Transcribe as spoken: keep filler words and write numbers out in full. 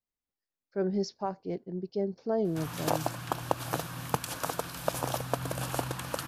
from his pocket and began playing with them.